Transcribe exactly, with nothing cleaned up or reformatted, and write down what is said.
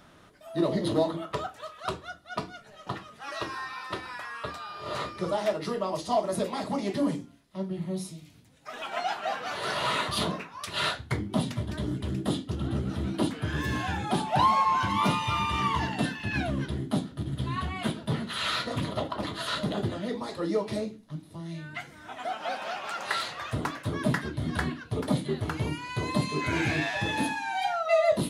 You know, he was walking. Because I had a dream I was talking. I said, Mike, what are you doing? I'm rehearsing. Hey, Mike, are you okay? I'm fine.